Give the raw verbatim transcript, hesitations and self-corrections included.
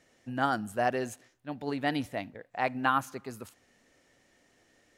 nuns. That is, they don't believe anything. They're agnostic is the